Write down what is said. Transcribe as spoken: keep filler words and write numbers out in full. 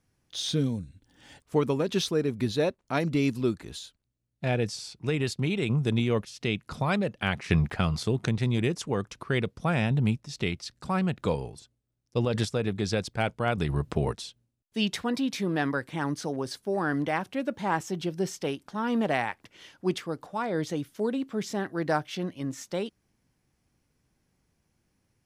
soon. For the Legislative Gazette, I'm Dave Lucas. At its latest meeting, the New York State Climate Action Council continued its work to create a plan to meet the state's climate goals. The Legislative Gazette's Pat Bradley reports. The twenty-two member council was formed after the passage of the State Climate Act, which requires a forty percent reduction in state